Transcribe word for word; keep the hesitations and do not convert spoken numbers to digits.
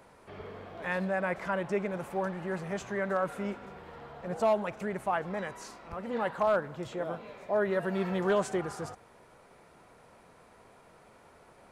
And then I kind of dig into the four hundred years of history under our feet. And it's all in like three to five minutes. And I'll give you my card in case you ever, or you ever need any real estate assistance.